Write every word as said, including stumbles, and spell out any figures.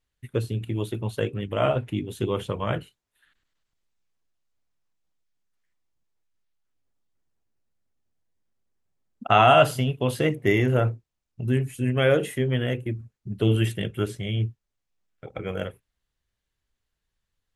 assim, que você consegue lembrar, que você gosta mais? Ah, sim, com certeza. Um dos, dos maiores filmes, né? Que em todos os tempos, assim, a galera